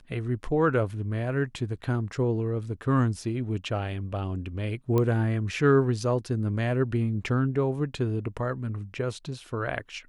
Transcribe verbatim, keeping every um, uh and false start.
A report of the matter to the comptroller of the currency, which I am bound to make, would, I am sure, result in the matter being turned over to the Department of Justice for action.